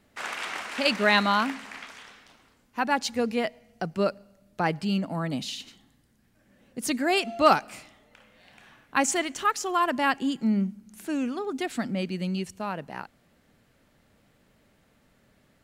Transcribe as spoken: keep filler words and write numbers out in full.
Hey, Grandma, how about you go get a book by Dean Ornish? It's a great book. I said it talks a lot about eating food, a little different maybe than you've thought about.